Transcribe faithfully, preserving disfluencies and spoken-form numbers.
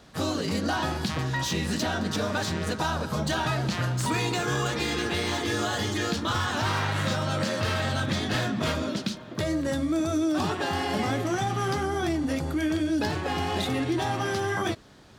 酷了一来，狮子唱的酒吧，狮子把威风摘 ，Swing a room and give me a new attitude, my heart feel the rhythm and I'm in the mood, in the mood. Oh, babe. Am I forever in the groove? Baby. She'll be never.